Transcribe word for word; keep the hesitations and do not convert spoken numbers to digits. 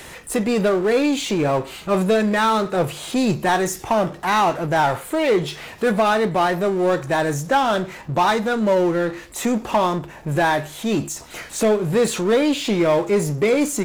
to be the ratio of the amount of heat that is pumped out of our fridge divided by the work that is done by the motor to pump that heat. So this ratio is basically